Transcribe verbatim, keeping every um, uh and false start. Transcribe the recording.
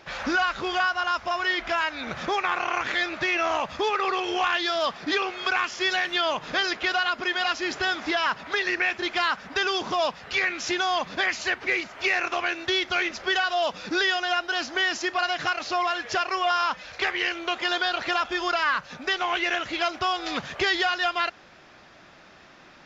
La jugada la fabrican un argentino, un uruguayo y un brasileño. El que da la primera asistencia milimétrica de lujo. ¿Quién sino ese pie izquierdo bendito inspirado? Lionel Andrés Messi para dejar solo al charrúa, que viendo que le emerge la figura de Neuer el gigantón, que ya le amarra.